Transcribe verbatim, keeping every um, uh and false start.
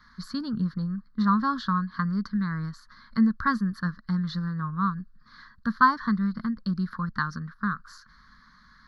The preceding evening, Jean Valjean handed to Marius, in the presence of M. Gillenormand, the five hundred and eighty-four thousand francs.